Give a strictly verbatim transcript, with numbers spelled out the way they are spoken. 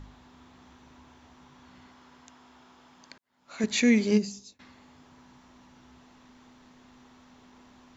хочу есть